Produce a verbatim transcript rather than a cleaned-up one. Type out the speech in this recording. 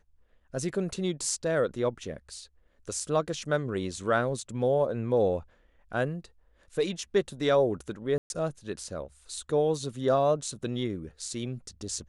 As he continued to stare at the objects, the sluggish memories roused more and more, and, for each bit of the old that reasserted itself, scores of yards of the new seemed to disappear.